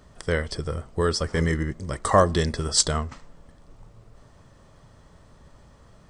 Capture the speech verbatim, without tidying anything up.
there to the words, like they may be like carved into the stone.